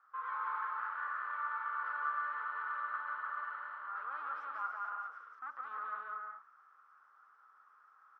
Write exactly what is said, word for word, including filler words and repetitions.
Моя я всегда смотрела ее.